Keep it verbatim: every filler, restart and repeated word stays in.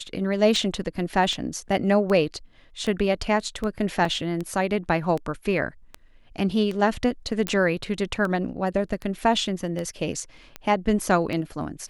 in relation to the confessions that no weight should be attached to a confession incited by hope or fear, and he left it to the jury to determine whether the confessions in this case had been so influenced.